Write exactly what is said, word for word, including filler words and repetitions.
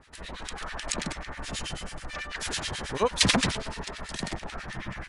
Whoops.